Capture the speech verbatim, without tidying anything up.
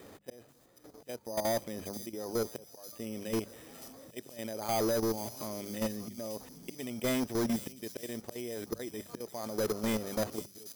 test for our offense and really a real test for our team. They they playing at a high level, um, and, you know, even in games where you think that they didn't play as great, they still find a way to win, and that's what the good